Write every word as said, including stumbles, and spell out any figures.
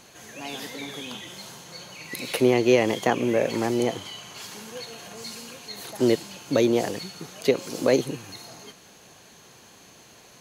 kia kia này chậm đợi man nhẹ nít bay nhẹ này chậm bay